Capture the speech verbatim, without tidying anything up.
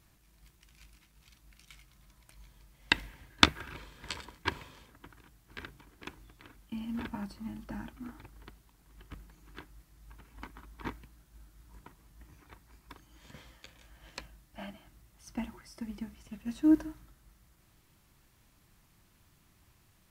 E lavagine interna. Bene, spero questo video vi sia piaciuto.